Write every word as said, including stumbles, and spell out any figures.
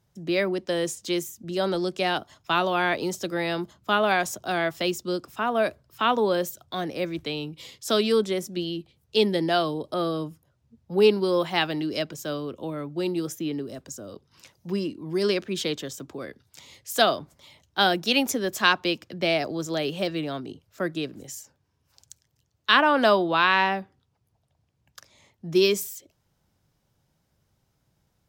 bear with us. Just be on the lookout. Follow our Instagram. Follow our, our Facebook. Follow follow us on everything. So you'll just be in the know of when we'll have a new episode or when you'll see a new episode. We really appreciate your support. So uh, getting to the topic that was laid heavy on me, forgiveness. I don't know why this